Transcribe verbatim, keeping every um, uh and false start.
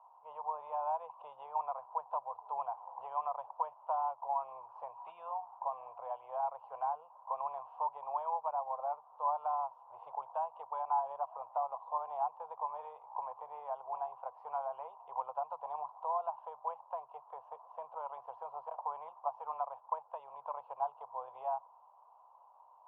que yo podría dar es que llegue una respuesta oportuna, llegue una respuesta con sentido, con realidad regional, con un enfoque nuevo para abordar todas las dificultades que puedan haber afrontado los jóvenes antes de comer, cometer alguna infracción a la ley, y por lo tanto tenemos toda la fe puesta en que este Centro de Reinserción Social Juvenil va a ser una respuesta y un hito regional que podría